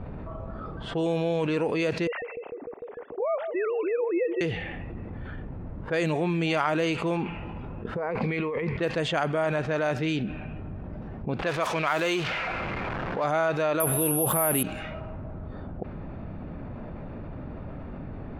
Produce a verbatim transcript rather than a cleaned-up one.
صوموا لرؤيته فإن غمي عليكم فأكملوا عدة شعبان ثلاثين. متفق عليه، وهذا لفظ البخاري.